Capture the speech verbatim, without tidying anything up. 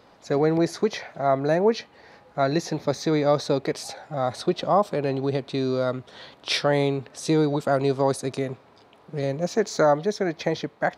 So when we switch um, language, uh, listen for Siri also gets uh, switched off, and then we have to um, train Siri with our new voice again. And that's it. So I'm just going to change it back